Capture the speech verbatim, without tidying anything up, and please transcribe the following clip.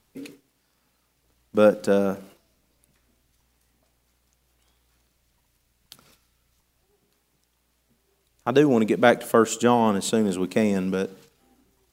But uh, I do want to get back to First John as soon as we can, but